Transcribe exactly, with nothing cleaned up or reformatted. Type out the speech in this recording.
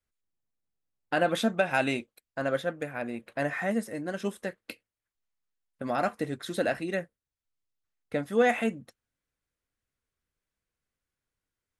انا بشبه عليك انا بشبه عليك انا حاسس ان انا شفتك في معركة الهكسوس الأخيرة. كان في واحد